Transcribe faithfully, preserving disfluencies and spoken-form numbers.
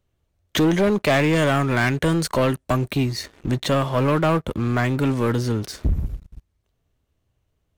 Children carry around lanterns called punkies, which are hollowed out Mangul wurzels.